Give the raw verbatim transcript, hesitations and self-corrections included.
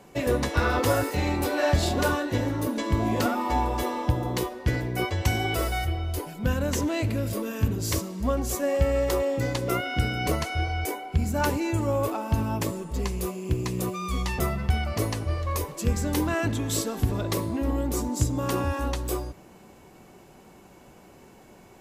I'm an Englishman in New York. If manners make of manners, someone say he's a hero of the day. It takes a man to suffer ignorance and smile.